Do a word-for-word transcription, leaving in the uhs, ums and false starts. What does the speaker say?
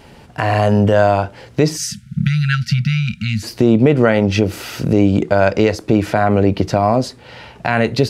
And uh, this, being an L T D, is the mid-range of the uh, E S P family guitars, and it just